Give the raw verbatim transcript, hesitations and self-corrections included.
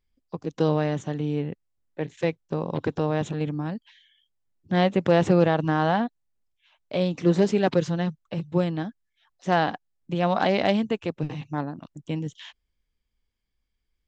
o que todo vaya a salir perfecto o que todo vaya a salir mal. Nadie te puede asegurar nada e incluso si la persona es, es buena, o sea, digamos, hay, hay gente que pues es mala, ¿no? ¿Me entiendes?